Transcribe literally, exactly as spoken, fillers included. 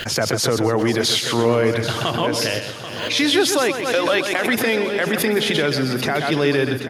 This episode where we destroyed. Oh, okay. She's just like like everything. Everything that she does is a calculated